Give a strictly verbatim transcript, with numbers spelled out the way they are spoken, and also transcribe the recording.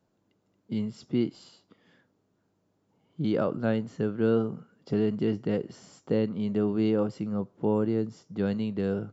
in speech he outlined several challenges that stand in the way of Singaporeans joining the